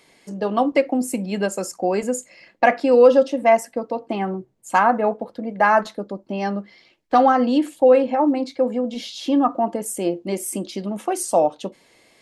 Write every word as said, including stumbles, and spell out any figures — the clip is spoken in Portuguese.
de eu não ter conseguido essas coisas, para que hoje eu tivesse o que eu tô tendo, sabe? A oportunidade que eu tô tendo. Então ali foi realmente que eu vi o destino acontecer nesse sentido, não foi sorte. Eu